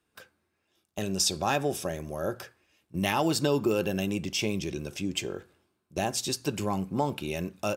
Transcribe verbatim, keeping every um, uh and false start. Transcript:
And in the survival framework, now is no good and I need to change it in the future. That's just the drunk monkey. And uh,